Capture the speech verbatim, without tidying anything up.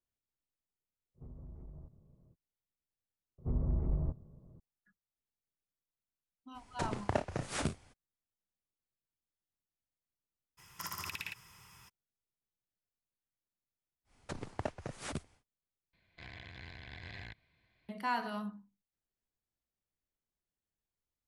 Oh, wow. Mercato?